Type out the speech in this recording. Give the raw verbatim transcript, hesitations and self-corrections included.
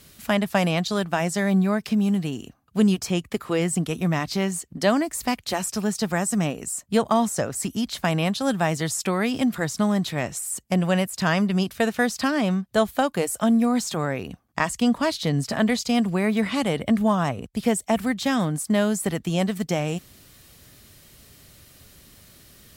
Find a financial advisor in your community. When you take the quiz and get your matches, don't expect just a list of resumes. You'll also see each financial advisor's story and personal interests. And when it's time to meet for the first time, they'll focus on your story, asking questions to understand where you're headed and why. Because Edward Jones knows that at the end of the day,